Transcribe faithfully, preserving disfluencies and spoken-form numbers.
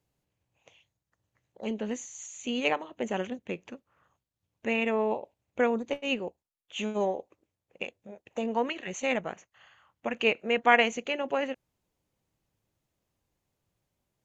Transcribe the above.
Entonces, sí llegamos a pensar al respecto, pero, pero aún te digo, yo eh, tengo mis reservas, porque me parece que no puede ser.